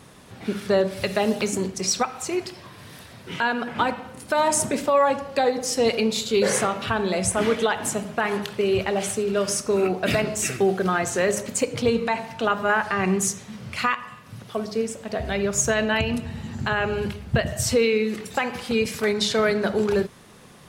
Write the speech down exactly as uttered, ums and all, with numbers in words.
the event isn't disrupted. Um, I First, before I go to introduce our panellists, I would like to thank the L S E Law School events organisers, particularly Beth Glover and Kat, apologies, I don't know your surname, um, but to thank you for ensuring that all of